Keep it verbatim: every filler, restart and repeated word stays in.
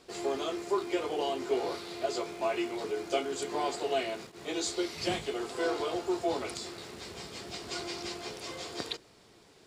For an unforgettable encore as a mighty Northern thunders across the land in a spectacular farewell performance.